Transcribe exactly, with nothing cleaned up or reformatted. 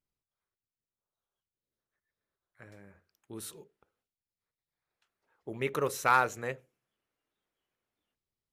Os, o microsas, né?